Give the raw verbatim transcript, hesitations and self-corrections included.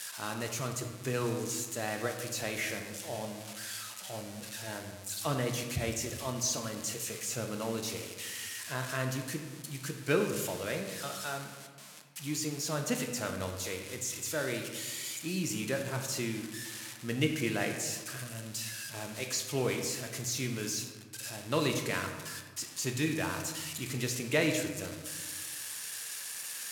Um, they're trying to build their reputation on, on um, uneducated, unscientific terminology. Uh, and you could you could build a following uh, um, using scientific terminology. It's it's very easy. You don't have to manipulate and um, exploit a consumer's uh, knowledge gap to, to do that. You can just engage with them.